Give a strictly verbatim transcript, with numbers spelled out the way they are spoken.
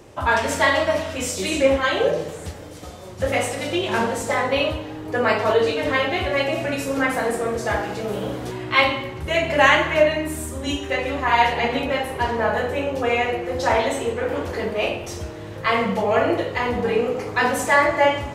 Understanding the history behind the festivity, understanding the mythology behind it, and I think pretty soon my son is going to start teaching me. And their grandparents week that you had, I think that's another thing where the child is able to connect and bond and bring, understand that